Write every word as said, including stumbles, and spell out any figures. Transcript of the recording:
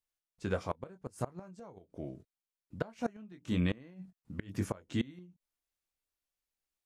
چې د خبرې په سر لانجه وکړو. دا شایون د کینې، بې اتفاقي